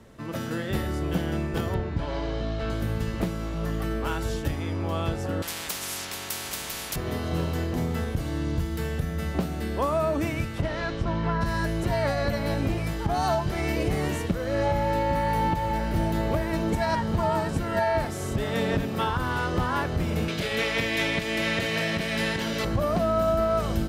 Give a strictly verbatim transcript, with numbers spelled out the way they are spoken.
I'm a prisoner no more. My shame was oh, he canceled my debt and he called me his friend. When death was arrested and my life began. Oh,